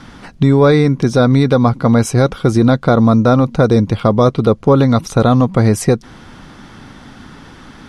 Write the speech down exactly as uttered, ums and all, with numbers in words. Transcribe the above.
دوی وايي انتظامی د محکمه صحت خزینه کارمندانو ته د انتخاباتو د پولینګ افسرانو په حیثیت